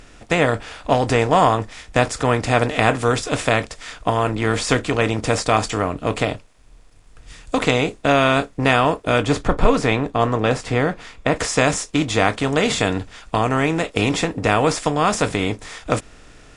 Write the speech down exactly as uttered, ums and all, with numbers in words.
there all day long, that's going to have an adverse effect on your circulating testosterone. Okay. Okay, uh, now, uh, just proposing on the list here, excess ejaculation, honoring the ancient Taoist philosophy of